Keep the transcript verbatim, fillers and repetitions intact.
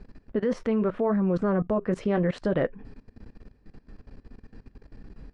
But this thing before him was not a book as he understood it.